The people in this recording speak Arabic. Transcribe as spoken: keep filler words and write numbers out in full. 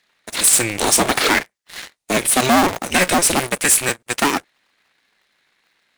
تحس ان حصلك حاجة. فالله لا تعسر بتسند بتعب.